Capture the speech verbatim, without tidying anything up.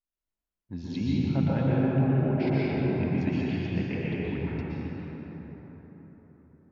Sie hat eine Rotstelle im Gesicht, Lady Twin.